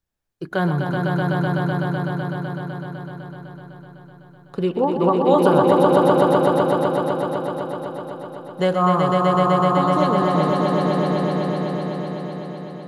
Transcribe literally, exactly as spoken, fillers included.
이까는 그리고 너가 꺼져야 돼. 내가